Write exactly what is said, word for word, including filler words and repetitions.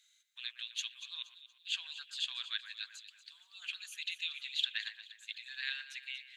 কোনো একটা উৎসব হলো, সবাই যাচ্ছে, সবার বাড়িতে যাচ্ছে, কিন্তু আসলে সিটিতে ওই জিনিসটা দেখা যায় না। সিটিতে দেখা যাচ্ছে কি